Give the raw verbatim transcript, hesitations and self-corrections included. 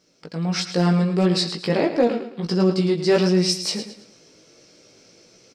Потому что Минбель все-таки рэпер, вот эта вот ее дерзость